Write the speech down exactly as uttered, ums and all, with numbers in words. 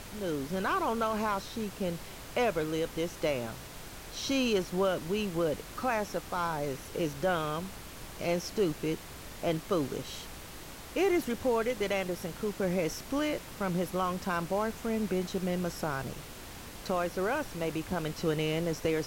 news, and I don't know how she can ever live this down. She is what we would classify as, as dumb and stupid and foolish. It is reported that Anderson Cooper has split from his longtime boyfriend, Benjamin Massani. Toys R Us may be coming to an end as they are